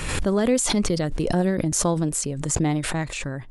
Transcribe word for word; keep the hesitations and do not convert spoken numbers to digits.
The letters hinted at the utter insolvency of this manufacturer,